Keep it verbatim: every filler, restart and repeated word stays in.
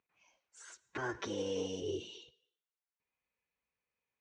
Spooky.